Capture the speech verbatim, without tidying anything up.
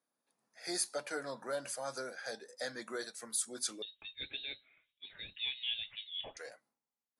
His paternal grandfather had emigrated from Switzerland.